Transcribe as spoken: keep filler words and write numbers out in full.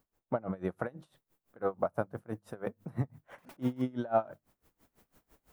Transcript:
bueno, medio French, pero bastante French se ve. Y la,